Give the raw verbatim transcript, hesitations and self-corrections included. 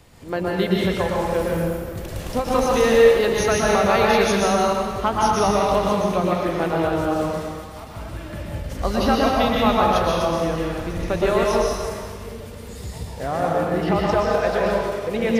Meine Lieblingsverkaufsstelle. Trotz, dass wir jetzt sag ich mal reingeschissen haben, hat sich überhaupt trotzdem gut angefühlt, meiner Meinung nach. Also ich hatte auf jeden Fall meinen Spaß hier. Wie sieht's bei dir aus? Ja, ich hab's ja auch, also wenn ich jetzt